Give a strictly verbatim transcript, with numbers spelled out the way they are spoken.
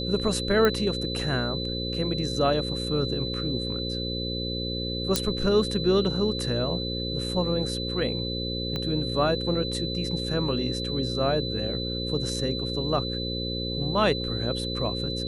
With the prosperity of the camp came a desire for further improvement. It was proposed to build a hotel the following spring and to invite one or two decent families to reside there for the sake of the luck, who might perhaps profit